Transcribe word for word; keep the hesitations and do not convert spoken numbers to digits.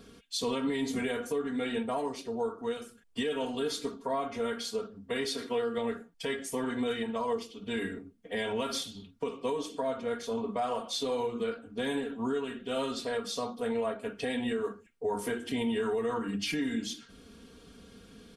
So that means we'd have thirty million dollars to work with, get a list of projects that basically are going to take thirty million dollars to do. And let's put those projects on the ballot so that then it really does have something like a ten-year or fifteen-year, whatever you choose,